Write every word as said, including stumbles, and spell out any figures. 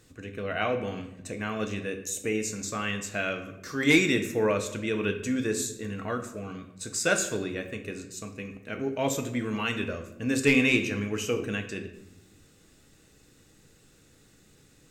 particular album, the technology that space and science have created for us to be able to do this in an art form successfully, I think is something also to be reminded of. In this day and age, I mean, we're so connected.